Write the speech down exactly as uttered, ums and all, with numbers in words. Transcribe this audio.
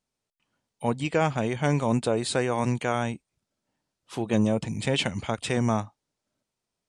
我依家喺香港仔西安街，附近有停車場泊車嗎